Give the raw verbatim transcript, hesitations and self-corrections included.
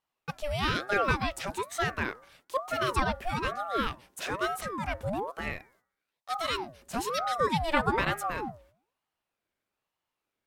특히 왜 연락을 자주 취하다, 깊은 애정을 표현하기 위해 작은 선물을 보냅니다. 이들은 자신은 미국인이라고 말하지만